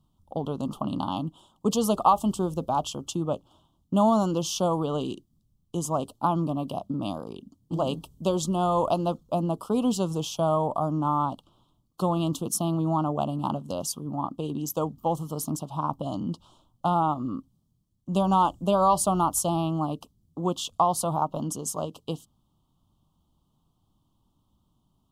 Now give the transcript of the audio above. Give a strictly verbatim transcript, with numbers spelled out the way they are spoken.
older than twenty-nine, which is, like, often true of The Bachelor, too, but no one on this show really is like, I'm going to get married. Mm-hmm. Like, there's no, and the and the creators of the show are not going into it saying we want a wedding out of this, we want babies, though both of those things have happened. Um, they're not, they're also not saying, like, which also happens is, like, if